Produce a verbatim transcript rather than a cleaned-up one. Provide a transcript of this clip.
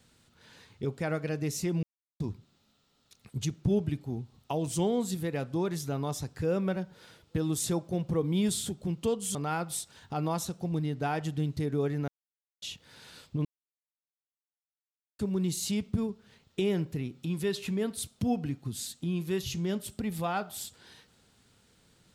Eu quero agradecer muito de público aos onze vereadores da nossa Câmara pelo seu compromisso com todos os donados à nossa comunidade do interior e na cidade. No que o município, entre investimentos públicos e investimentos privados,